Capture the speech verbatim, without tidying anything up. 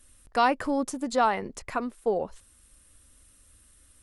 Guy called to the giant to come forth.